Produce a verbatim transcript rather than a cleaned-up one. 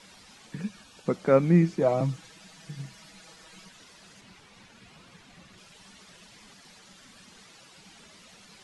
فكرنيش يا عم.